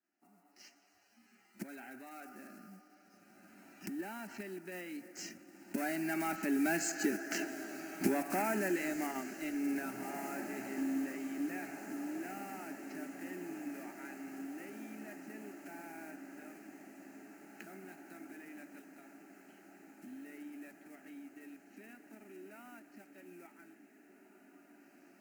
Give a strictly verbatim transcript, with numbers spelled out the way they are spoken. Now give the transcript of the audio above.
والعبادة لا في البيت وإنما في المسجد. وقال الإمام إن هذه الليلة لا تقل عن ليلة القدر. كم نختم بليلة القدر؟ ليلة عيد الفطر لا تقل عن